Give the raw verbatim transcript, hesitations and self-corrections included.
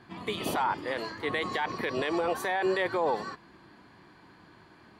ติศาสตร์ที่ได้จัดขึ้นในเมืองแซนดิเอโก